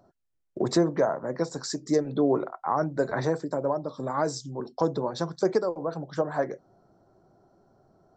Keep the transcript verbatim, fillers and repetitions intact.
وترجع باجازتك ست ايام دول عندك، عشان في انت عندك العزم والقدره، عشان كنت فاكر كده وفي الاخر ما كنتش بعمل حاجه.